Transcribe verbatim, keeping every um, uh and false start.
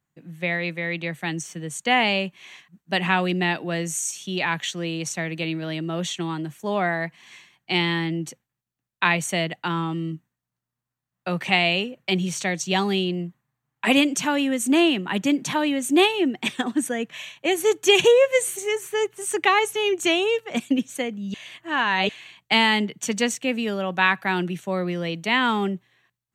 very, very dear friends to this day. But how we met was he actually started getting really emotional on the floor. And I said, um, okay. And he starts yelling, I didn't tell you his name. I didn't tell you his name. And I was like, is it Dave? Is, is, is this a guy's name Dave? And he said, yeah. And to just give you a little background before we laid down,